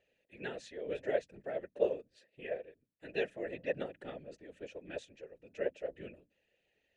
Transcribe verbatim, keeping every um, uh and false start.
Ignacio was dressed in private clothes, he added, and therefore he did not come as the official messenger of the Dread Tribunal.